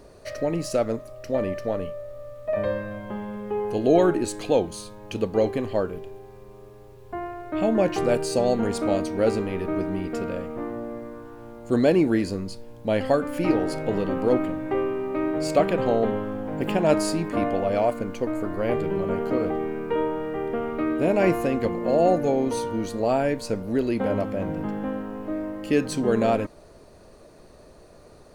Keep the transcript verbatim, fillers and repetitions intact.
twenty-seventh, twenty twenty. The Lord is close to the brokenhearted. How much that psalm response resonated with me today. For many reasons, my heart feels a little broken. Stuck at home, I cannot see people I often took for granted when I could. Then I think of all those whose lives have really been upended. Kids who are not in